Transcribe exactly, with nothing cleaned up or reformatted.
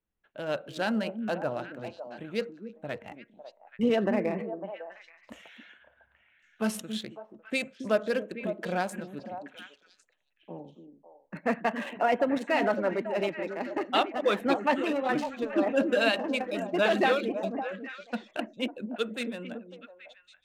Э, Жанной Агалаховой. Привет, дорогая. Привет, дорогая. Послушай, ты, во-первых, ты прекрасно выглядишь. О. А это мужская должна быть реплика. А Ну, пофиг. спасибо большое. Да, тихо, с Ты тоже дождём. отлично выглядишь. Нет, вот именно.